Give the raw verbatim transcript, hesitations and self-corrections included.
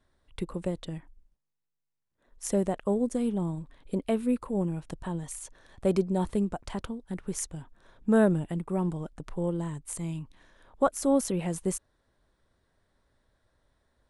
to Corvetto, so that all day long, in every corner of the palace, they did nothing but tattle and whisper, murmur and grumble at the poor lad, saying, "What sorcery has this